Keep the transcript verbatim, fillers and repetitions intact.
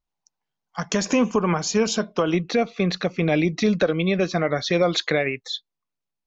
Aquesta informació s'actualitza fins que finalitzi el termini de generació dels crèdits.